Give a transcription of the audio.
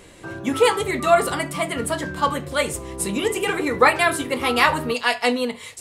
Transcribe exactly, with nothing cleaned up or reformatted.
You can't leave your daughters unattended in such a public place, so you need to get over here right now so you can hang out with me. I, I mean,